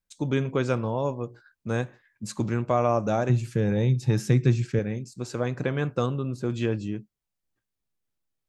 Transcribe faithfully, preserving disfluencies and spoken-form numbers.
descobrindo coisa nova, né? Descobrindo paladares diferentes, receitas diferentes, você vai incrementando no seu dia a dia.